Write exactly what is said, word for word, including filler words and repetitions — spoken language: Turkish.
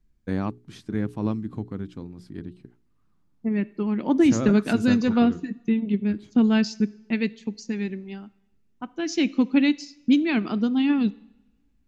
Veya altmış liraya falan bir kokoreç olması gerekiyor. Evet doğru. O da işte Sever bak misin az sen önce kokoreç? bahsettiğim gibi salaşlık. Evet çok severim ya. Hatta şey kokoreç bilmiyorum Adana'ya